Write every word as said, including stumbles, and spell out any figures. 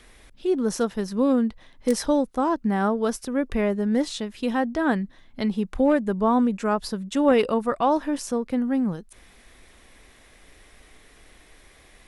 Heedless of his wound, his whole thought now was to repair the mischief he had done, and he poured the balmy drops of joy over all her silken ringlets.